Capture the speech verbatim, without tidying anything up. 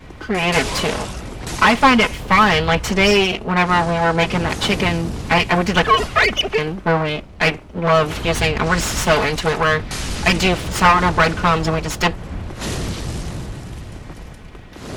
creative too. I find it fun. Like today, whenever we were making that chicken, I, I did like fried chicken where we, I love using, and we're just so into it, where I do sourdough breadcrumbs and we just dip